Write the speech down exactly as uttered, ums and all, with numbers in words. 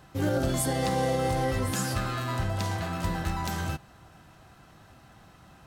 Roses.